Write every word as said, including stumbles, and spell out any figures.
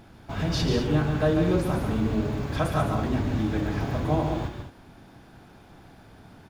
ให้เชฟเนี่ยได้เลือกสรรเมนูคัดสรรมาเป็นอย่างดีเลยนะครับแล้วก็